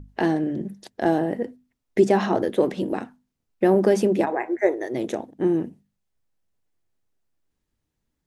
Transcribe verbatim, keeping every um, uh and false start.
嗯呃比较好的作品吧，人物个性比较完整的那种。嗯。